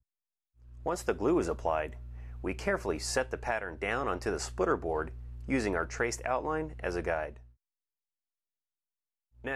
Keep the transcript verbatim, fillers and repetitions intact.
Once the glue is applied, we carefully set the pattern down onto the splitter board using our traced outline as a guide.